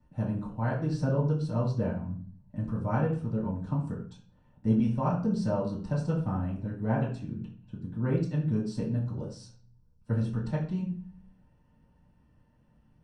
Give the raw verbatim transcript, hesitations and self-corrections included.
having quietly settled themselves down and provided for their own comfort, they bethought themselves of testifying their gratitude to the great and good Saint Nicholas for his protecting